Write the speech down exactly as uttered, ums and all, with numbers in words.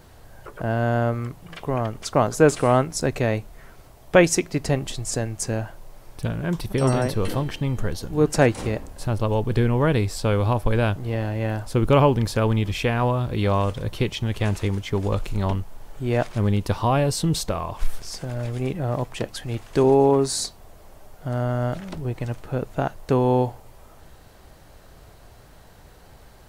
Um, grants, grants. There's grants. Okay. Basic detention centre. Turn an empty field right. into a functioning prison. We'll take it. Sounds like what we're doing already, so we're halfway there. Yeah, yeah. So we've got a holding cell, we need a shower, a yard, a kitchen and a canteen, which you're working on. Yeah. And we need to hire some staff. So we need uh, objects, we need doors. Uh, we're going to put that door